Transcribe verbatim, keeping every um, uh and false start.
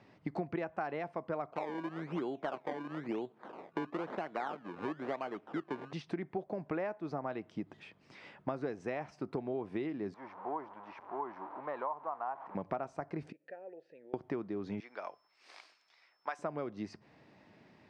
e cumprir a tarefa pela qual ele me enviou, para a qual ele me enviou. Eu trouxe Agag, rei dos amalequitas, e destruí por completo os amalequitas. Mas o exército tomou ovelhas e os bois do despojo, o melhor do anátema, para sacrificá-lo ao Senhor teu Deus em Gilgal. Mas Samuel disse: